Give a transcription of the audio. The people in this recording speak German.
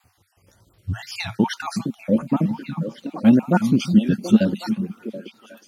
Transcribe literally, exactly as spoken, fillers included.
Welche Rohstoffe braucht man hier, um eine Waffenschmiede zu errichten?